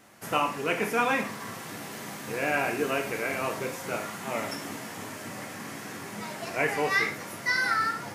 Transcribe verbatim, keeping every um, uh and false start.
Stop. You like it, Sally? Yeah, you like it, eh? Oh, good stuff. All right. Nice holster.